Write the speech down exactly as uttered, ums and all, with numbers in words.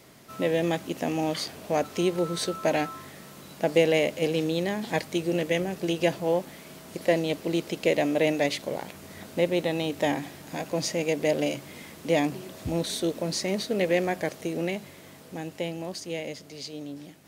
Nebema quitamos o ativo uso para tabela elimina artigo nebema liga ho itania política da merenda escolar. Nebe da neita consegue bele diang musu consenso nebema artigo ne mantemos ya es dizininha.